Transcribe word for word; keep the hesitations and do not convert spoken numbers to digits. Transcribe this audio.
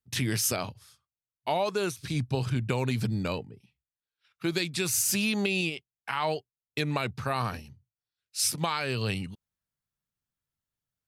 to yourself, all those people who don't even know me, who they just see me out in my prime, smiling,